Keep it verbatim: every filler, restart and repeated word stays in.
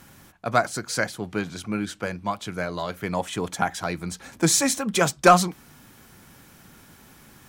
about successful businessmen who spend much of their life in offshore tax havens. The system just doesn't